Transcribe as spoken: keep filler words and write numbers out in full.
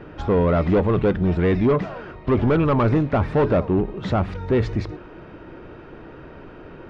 στο ραδιόφωνο του Ethnic Radio, προκειμένου να μας δίνει τα φώτα του σε αυτές τις